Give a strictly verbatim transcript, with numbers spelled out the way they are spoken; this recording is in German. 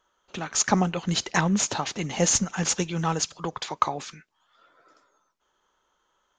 Lachs kann man doch nicht ernsthaft in Hessen als regionales Produkt verkaufen.